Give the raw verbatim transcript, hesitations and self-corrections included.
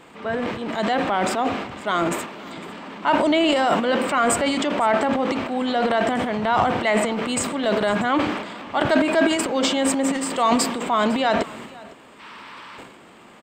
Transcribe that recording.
In other parts of France. अब उन्हें मतलब फ्रांस का ये जो पार्ट था बहुत ही कूल लग रहा था, ठंडा और प्लेजेंट पीसफुल लग रहा था। और कभी कभी इस ओशियंस में से स्टॉर्म्स तूफान भी आते